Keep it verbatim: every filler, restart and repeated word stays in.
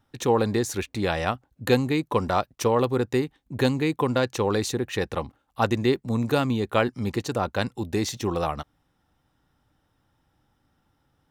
ചോളന്റെ സൃഷ്ടിയായ ഗംഗൈകൊണ്ട ചോളപുരത്തെ ഗംഗൈകൊണ്ട ചോളേശ്വര ക്ഷേത്രം അതിന്റെ മുൻഗാമിയെക്കാൾ മികച്ചതാക്കാൻ ഉദ്ദേശിച്ചുള്ളതാണ്.